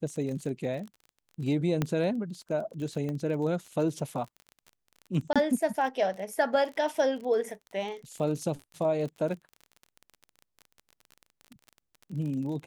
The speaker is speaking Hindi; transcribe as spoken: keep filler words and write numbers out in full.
इसका सही आंसर क्या है? ये भी आंसर है बट इसका जो सही आंसर है वो है फलसफा। फलसफा क्या होता है? सबर का फल बोल सकते हैं। फलसफा या तर्क, हम्म वो